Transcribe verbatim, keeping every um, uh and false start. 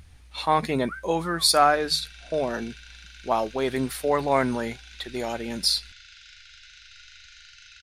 honking an oversized horn while waving forlornly to the audience.